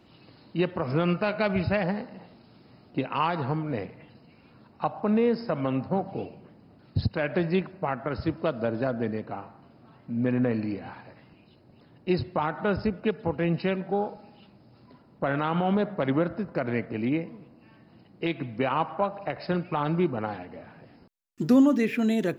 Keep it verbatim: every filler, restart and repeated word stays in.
ये प्रसन्नता का विषय है कि आज हमने अपने संबंधों को स्ट्रैटेजिक पार्टनरशिप का दर्जा देने का निर्णय लिया है। इस पार्टनरशिप के पोटेंशियल को परिणामों में परिवर्तित करने के लिए एक व्यापक एक्शन प्लान भी बनाया गया है। दोनों देशों ने